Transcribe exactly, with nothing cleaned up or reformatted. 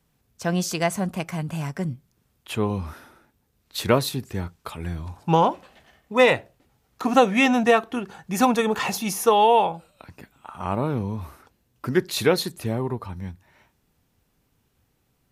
정희 씨가 선택한 대학은? 저 지라시 대학 갈래요. 뭐? 왜? 그보다 위에 있는 대학도 네 성적이면 갈 수 있어. 아, 알아요. 근데 지라시 대학으로 가면